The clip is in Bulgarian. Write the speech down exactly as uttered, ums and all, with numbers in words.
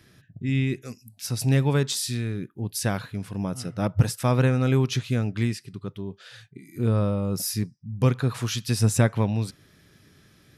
И с него вече си отсях информацията. А през това време, нали, учих и английски, докато а, си бърках в ушите с всякаква музика.